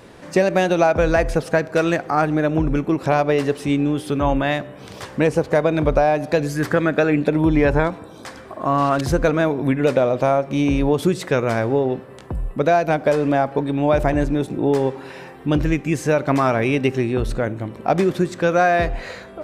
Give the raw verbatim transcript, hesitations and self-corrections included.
Channel पे तो like subscribe कर लें। आज मेरा मूड बिल्कुल ख़राब है जब से न्यूज़ सुना हूँ मैं। मेरे सब्सक्राइबर ने बताया जिसका जिसका मैं कल इंटरव्यू लिया था, जिसका कल मैं वीडियो डाला था कि वो स्विच कर रहा है। वो बताया था कल मैं आपको कि मोबाइल फाइनेंस में उस वो मंथली तीस हज़ार कमा रहा है, ये देख लीजिए उसका इनकम। अभी वो स्विच कर रहा है